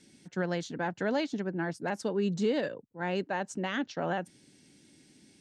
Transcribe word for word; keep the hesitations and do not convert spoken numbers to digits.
after relationship after relationship with narcissists. That's what we do, right? That's natural. That's